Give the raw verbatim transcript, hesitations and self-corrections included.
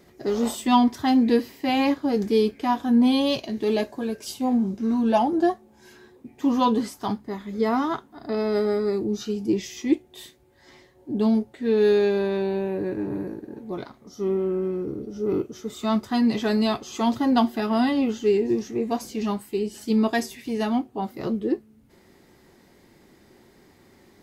Je suis en train de faire des carnets de la collection Blueland, toujours de Stamperia, euh, où j'ai des chutes. Donc euh, voilà, je, je, je suis en train, j'en ai, je suis en train d'en faire un et je vais, je vais voir si j'en fais, s'il me reste suffisamment pour en faire deux.